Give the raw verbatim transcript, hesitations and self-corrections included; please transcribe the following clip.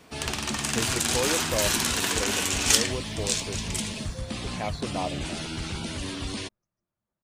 His victorious thoughts displayed in the Sherwood Forester Museum, the Castle Nottingham.